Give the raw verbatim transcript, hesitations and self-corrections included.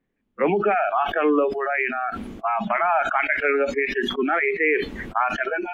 ప్రముఖ రాష్ట్రాలలో కూడా ఈయన బడా కాంట్రాక్టర్ గా పేరు తెచ్చుకున్నారు. అయితే ఆ తెలంగాణ